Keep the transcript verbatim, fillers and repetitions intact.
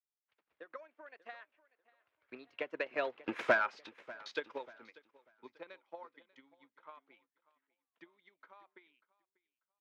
They're going for an attack. We need to get to the hill and fast. Stay close to me. Lieutenant Harvey, do you copy? Do you copy?